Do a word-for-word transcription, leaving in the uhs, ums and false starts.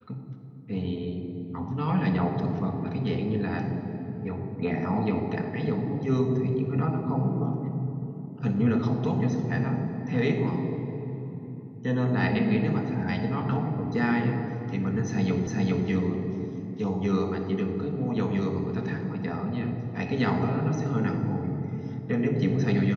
Thì ổng nói là dầu thực vật là cái dạng như là dầu gạo, dầu cải, dầu hướng dương thì những cái đó nó không có hình như là không tốt cho sức khỏe lắm, theo ý của ổng. Cho nên là em nghĩ nếu mà xài cho nó nấu đồ chay á, thì mình nên xài dùng xài dầu dừa, dầu dừa mà chị đừng có mua dầu dừa mà người ta tha ngoài chợ nha, tại cái dầu đó nó sẽ hơi nặng mùi, nên nếu chị muốn xài dầu dừa